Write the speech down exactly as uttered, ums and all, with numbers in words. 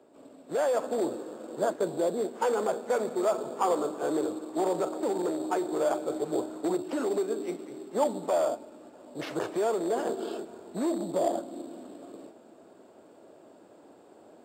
لا يقول لا كذابين انا مكنت لهم حرما امنا ورزقتهم من حيث لا يحتسبون وجبت لهم الرزق يجبى مش باختيار الناس، يجبى